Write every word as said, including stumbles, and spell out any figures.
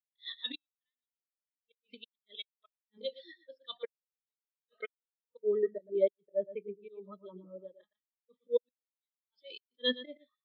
अभी बस कपड़े फोल्ड कर दिया इस तरह से, क्योंकि वो बहुत लंबा हो जाता है, तो फोल्ड से इस तरह से